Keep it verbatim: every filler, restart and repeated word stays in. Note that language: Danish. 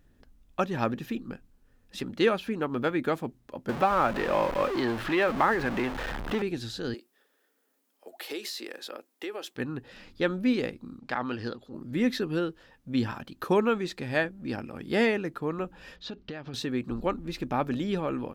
Og det har vi det fint med. Jeg siger, men det er også fint nok, men hvad vi gør for at bevare det og, og æde flere markedsandele, det er vi ikke interesseret i. Okay, siger jeg så, det var spændende. Jamen, vi er en gammel hæderkronet virksomhed, vi har de kunder, vi skal have, vi har loyale kunder, så derfor ser vi ikke nogen grund, vi skal bare vedligeholde vores